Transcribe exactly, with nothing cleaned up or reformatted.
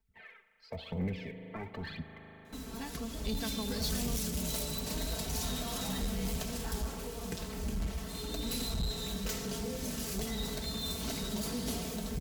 S'informer, c'est impossible. D'accord. Et ta formation dans ce